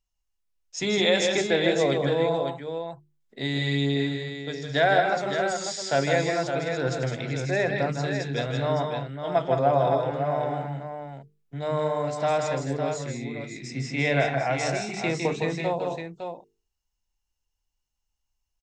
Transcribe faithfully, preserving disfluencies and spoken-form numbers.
Sí, es que te digo, yo, eh, pues ya más o menos sabía algunas cosas de las que me dijiste, entonces, pero no, no me acordaba o no, no estaba seguro si, si, sí era así, cien por ciento.